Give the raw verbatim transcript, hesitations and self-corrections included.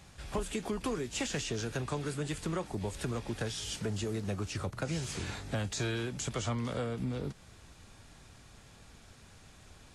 polskiej kultury. Cieszę się, że ten kongres będzie w tym roku, bo w tym roku też będzie o jednego Cichopka więcej. Czy, przepraszam...